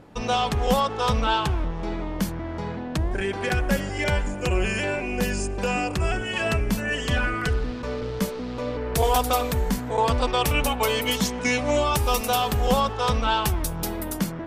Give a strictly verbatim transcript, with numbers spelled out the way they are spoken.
Вот она. Ребята, я здоровенный, здоровенный я. Вот он, вот она, рыба моей мечты. Вот она, вот она.